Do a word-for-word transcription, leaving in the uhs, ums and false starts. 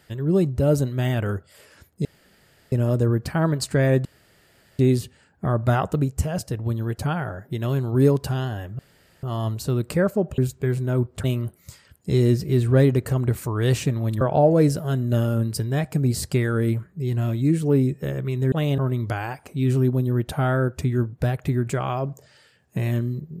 And it really doesn't matter. You know, the retirement strategies are about to be tested when you retire, you know, in real time. Um, so the careful, there's, there's no thing is is ready to come to fruition when you're always unknowns, and that can be scary. You know, usually, I mean, they're planning turning back, usually when you retire to your back to your job. And